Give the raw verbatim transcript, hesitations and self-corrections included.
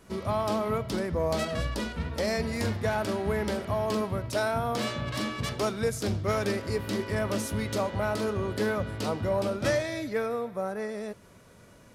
You are a playboy, and you've got women all over town. But listen, buddy, if you ever sweet talk my little girl, I'm gonna lay your body